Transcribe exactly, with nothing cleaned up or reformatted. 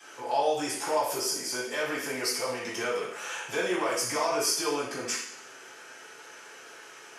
All these prophecies and everything is coming together. Then he writes, God is still in control.